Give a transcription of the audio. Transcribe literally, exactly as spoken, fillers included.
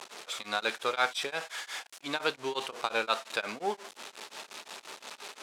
właśnie na lektoracie i nawet było to parę lat temu.